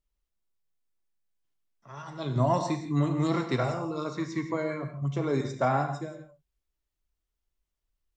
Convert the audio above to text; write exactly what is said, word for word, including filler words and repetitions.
Ah, ándale, no, sí, muy, muy retirado, ¿verdad? Sí, sí fue mucha la distancia.